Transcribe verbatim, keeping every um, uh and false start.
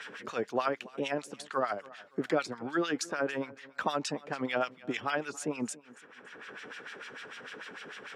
click like and subscribe. We've got some really exciting content coming up behind the scenes.